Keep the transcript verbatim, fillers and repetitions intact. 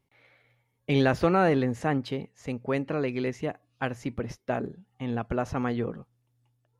En la zona del ensanche se encuentra la iglesia arciprestal, en la plaza mayor.